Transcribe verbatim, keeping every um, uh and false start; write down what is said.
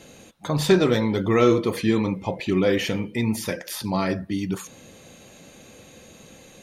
Considering the growth of human population, insects might be the